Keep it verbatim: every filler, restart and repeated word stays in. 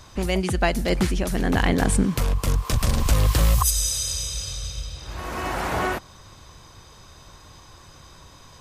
wenn diese beiden Welten sich aufeinander einlassen.